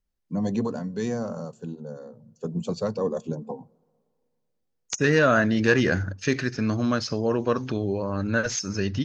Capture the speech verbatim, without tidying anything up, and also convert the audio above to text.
انهم يجيبوا الانبياء في ال- في المسلسلات او الافلام طبعا. بس هي يعني جريئة فكرة إن هم يصوروا برضو ناس زي دي.